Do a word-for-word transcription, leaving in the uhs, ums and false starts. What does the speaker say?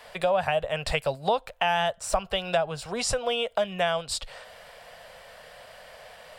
to go ahead and take a look at something that was recently announced